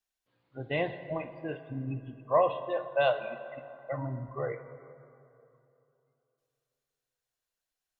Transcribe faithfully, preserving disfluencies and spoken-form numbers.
The dance point system uses raw step values to determine the grade.